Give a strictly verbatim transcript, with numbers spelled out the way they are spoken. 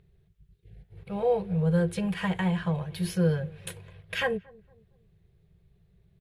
哦，我的静态爱好啊，就是看